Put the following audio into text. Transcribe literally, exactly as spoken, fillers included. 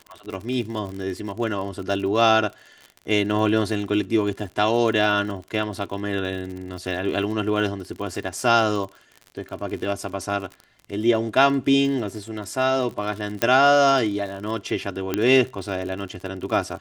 nosotros mismos, donde decimos, bueno, vamos a tal lugar, eh, nos volvemos en el colectivo que está a esta hora, nos quedamos a comer en, no sé, algunos lugares donde se puede hacer asado. Entonces capaz que te vas a pasar el día a un camping, haces un asado, pagás la entrada y a la noche ya te volvés, cosa de la noche estar en tu casa.